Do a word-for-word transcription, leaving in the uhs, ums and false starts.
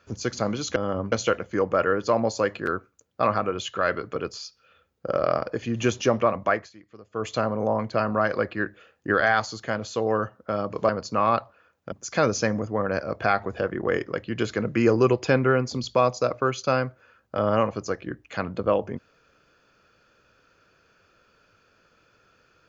And six times, it's just um, starting to feel better. It's almost like you're, I don't know how to describe it, but it's, uh, if you just jumped on a bike seat for the first time in a long time, right? Like your, your ass is kind of sore, uh, but by the time it's not. It's kind of the same with wearing a, a pack with heavy weight. Like you're just going to be a little tender in some spots that first time. Uh, I don't know if it's like you're kind of developing